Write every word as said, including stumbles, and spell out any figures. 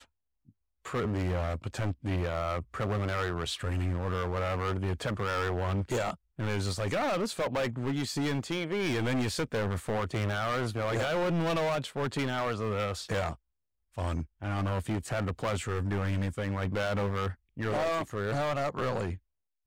pr- the uh, potent- the uh, preliminary restraining order or whatever, the temporary one. Yeah. And it was just like, oh, this felt like what you see in T V. And then you sit there for fourteen hours and be like, yeah. I wouldn't want to watch fourteen hours of this. Yeah. Fun. I don't know if you've had the pleasure of doing anything like that over your uh, career. No, not really.